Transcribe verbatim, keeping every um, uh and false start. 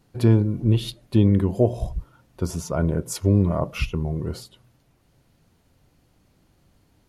Den, nicht den Geruch, dass es eine erzwungene Abstimmung ist.